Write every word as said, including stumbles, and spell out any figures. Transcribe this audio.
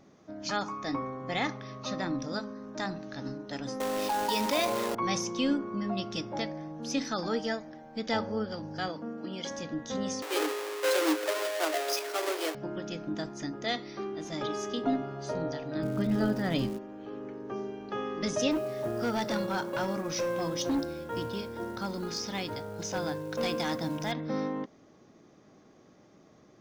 Жалықтан, бірақ шыдамдылық танытқаның дұрыс. Енді Мәскеу мемлекеттік психологиялық педагогикалық университетінің кеңеспен және психология факультетінің доценті Зарецкийдің ұсынымдарына көңіл аударайық. Бізден көп адамға ауру жұқпау үшін үйде қалуымыз сұрайды. Мысалы, Қытайда адамдар